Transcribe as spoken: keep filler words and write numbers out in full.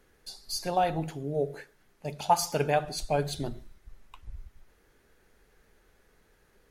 Still able to walk, they clustered about the spokesman.